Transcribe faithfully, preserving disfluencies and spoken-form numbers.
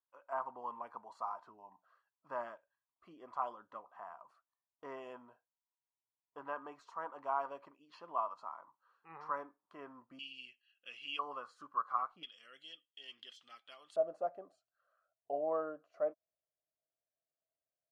affable and likable side to him that Pete and Tyler don't have. And and that makes Trent a guy that can eat shit a lot of the time. Mm-hmm. Trent can be a heel that's super cocky and arrogant and gets knocked out in seven seconds. Or Trent